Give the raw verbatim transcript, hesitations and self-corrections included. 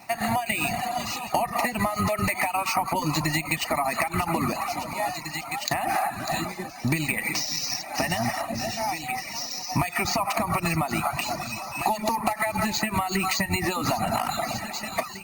মানি অর্থের মানদণ্ডে কারা সফল যদি জিজ্ঞেস করা হয় কার নাম বলবেন? হ্যাঁ, বিল গেটস, তাই না? বিল গেটস মাইক্রোসফট কোম্পানির মালিক, কত টাকার যে সে মালিক সে নিজেও জানে না।